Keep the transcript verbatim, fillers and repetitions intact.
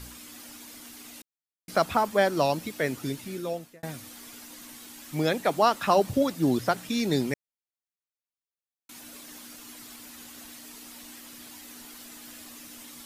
สภาพแวดล้อมที่เป็นพื้นที่โล่งแจ้งเหมือนกับว่าเขาพูดอยู่สักที่หนึ่ง